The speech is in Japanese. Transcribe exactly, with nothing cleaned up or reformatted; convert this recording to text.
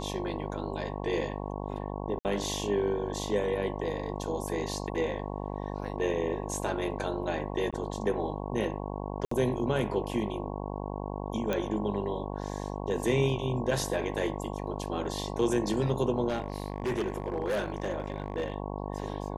週メニュー考えて、で毎週試合相手調整して、はい、でスタメン考えて、途中でもね当然うまい子きゅうにんはいるものの、じゃあ全員出してあげたいっていう気持ちもあるし、当然自分の子供が出てるところを親は見たいわけなんで、そうですよ